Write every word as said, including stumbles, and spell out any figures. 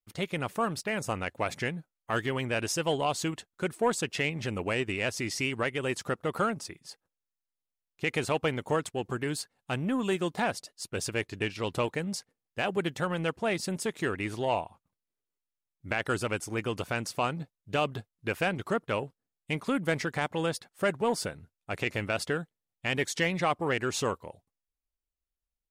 have taken a firm stance on that question, arguing that a civil lawsuit could force a change in the way the S E C regulates cryptocurrencies. Kik is hoping the courts will produce a new legal test specific to digital tokens that would determine their place in securities law. Backers of its legal defense fund, dubbed Defend Crypto, include venture capitalist Fred Wilson, a Kik investor, and exchange operator Circle.